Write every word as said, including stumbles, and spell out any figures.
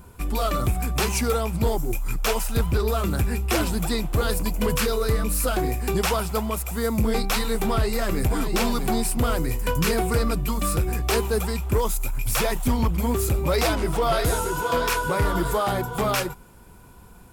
В планах вечером в Нобу, после в Делано. Каждый день праздник мы делаем сами. Неважно, в Москве мы или в Майами. Улыбнись маме, не время дуться. Это ведь просто взять и улыбнуться. Майами вайб, Майами вайб, вайб.